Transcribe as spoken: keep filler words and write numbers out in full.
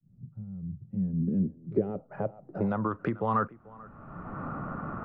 um, and, and got a number of people on our